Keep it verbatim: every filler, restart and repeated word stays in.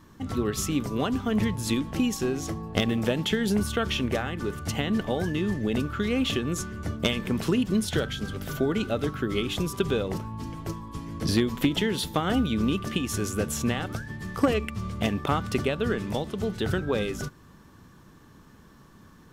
You'll receive one hundred Zoot pieces, an inventor's instruction guide with ten all-new winning creations, and complete instructions with forty other creations to build. Zoot features five unique pieces that snap, click, and pop together in multiple different ways.